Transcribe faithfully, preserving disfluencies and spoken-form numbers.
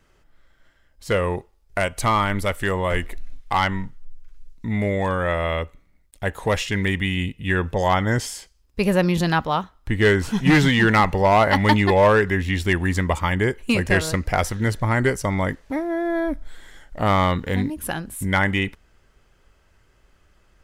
So at times I feel like I'm more, uh, I question maybe your blahness. Because I'm usually not blah. Because usually you're not blah, and when you are, there's usually a reason behind it. Yeah, like totally. There's some passiveness behind it. So I'm like, eh. Um, and that makes sense. ninety-eight